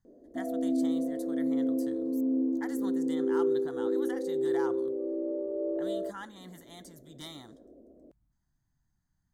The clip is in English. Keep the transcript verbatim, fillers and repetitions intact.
That's what they changed their Twitter handle to. I just want this damn album to come out. It was actually a good album. I mean, Kanye and his antics be damned.